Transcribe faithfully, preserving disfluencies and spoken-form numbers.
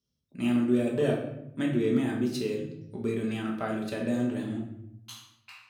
Nino dwe adek me dwe me abicel obedo nino pa luca dan remo.